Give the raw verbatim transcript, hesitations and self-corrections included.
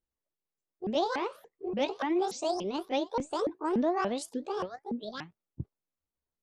Beraz, bertan desegin ez daitezen ondo babestuta egoten dira.